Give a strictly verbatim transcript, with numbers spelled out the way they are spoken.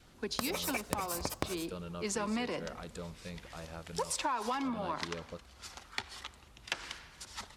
which usually follows G, is omitted. I don't think I have enough. Let's try one more. Idea, but